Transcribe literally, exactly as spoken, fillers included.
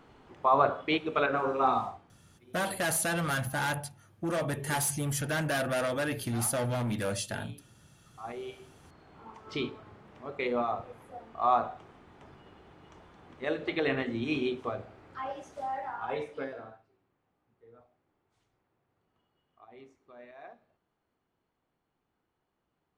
پاور پی که پلنا ورلا برخی از سر منفعت او را به تسلیم شدن در برابر کلیسا وامی داشتند. آی چی اوکی وا آر electrical energy E equal I square R. I square R. Okay, I square